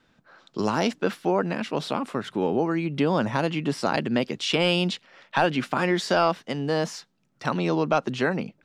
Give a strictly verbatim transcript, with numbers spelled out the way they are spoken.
Life before Nashville Software School. What were you doing? How did you decide to make a change? How did you find yourself in this? Tell me a little about the journey.